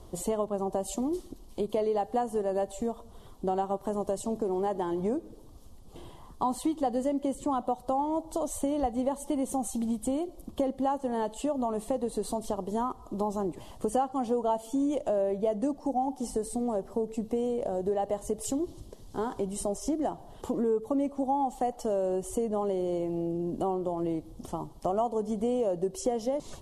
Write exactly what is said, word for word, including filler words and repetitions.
ces représentations et quelle est la place de la nature dans la représentation que l'on a d'un lieu. Ensuite, la deuxième question importante, c'est la diversité des sensibilités. Quelle place de la nature dans le fait de se sentir bien dans un lieu ? Il faut savoir qu'en géographie, euh, il y a deux courants qui se sont euh, préoccupés euh, de la perception hein, et du sensible. Le premier courant, en fait, euh, c'est dans les, dans, dans les, enfin, dans l'ordre d'idées de Piaget.